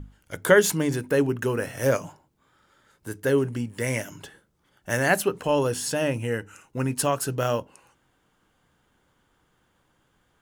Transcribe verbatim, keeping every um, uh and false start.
A curse means that they would go to hell, that they would be damned. And that's what Paul is saying here when he talks about